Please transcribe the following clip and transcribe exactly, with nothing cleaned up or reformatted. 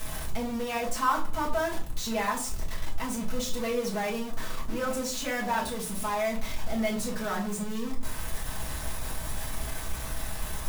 "And may I talk, Papa?" she asked, as he pushed away his writing, wheeled his chair about towards the fire, and then took her on his knee.